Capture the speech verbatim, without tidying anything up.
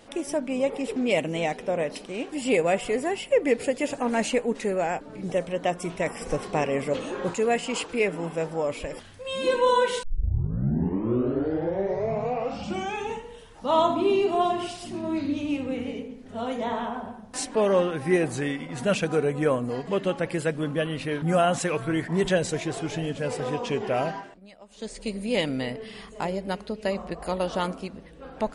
I sobie jakieś mierne aktoreczki wzięła się za siebie. Przecież ona się uczyła interpretacji tekstu w Paryżu. Uczyła się śpiewu we Włoszech. Miłość, bo miłość mój miły to ja. Sporo wiedzy z naszego regionu, bo to takie zagłębianie się w niuanse, o których nieczęsto się słyszy, nieczęsto się czyta. Nie o wszystkich wiemy, a jednak tutaj koleżanki